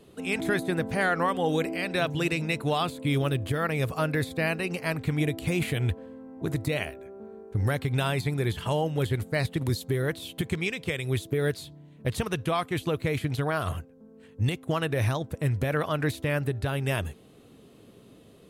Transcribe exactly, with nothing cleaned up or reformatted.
Interest in the paranormal would end up leading Nick Waskiw on a journey of understanding and communication with the dead. From recognizing that his home was infested with spirits to communicating with spirits at some of the darkest locations around, Nick wanted to help and better understand the dynamic